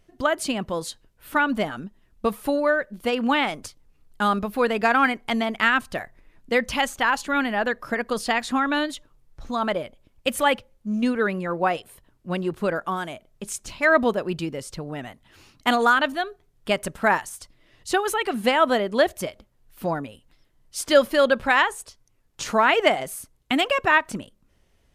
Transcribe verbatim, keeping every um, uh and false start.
blood samples from them before they went, um, before they got on it, and then after. Their testosterone and other critical sex hormones plummeted. It's like neutering your wife when you put her on it. It's terrible that we do this to women. And a lot of them get depressed. So it was like a veil that had lifted for me. Still feel depressed? Try this and then get back to me.